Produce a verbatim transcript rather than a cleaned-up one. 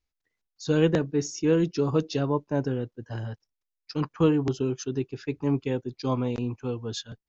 زهره در بسیاری جاها جواب ندارد بدهد، چون طوری بزرگ شده که فکر نمی‌کرده جامعه اینطور باشد.